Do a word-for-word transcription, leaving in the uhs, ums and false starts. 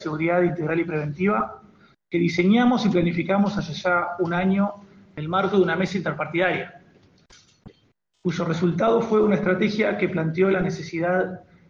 seguridad integral y preventiva que diseñamos y planificamos hace ya un año en el marco de una mesa interpartidaria, cuyo resultado fue una estrategia que planteó la necesidad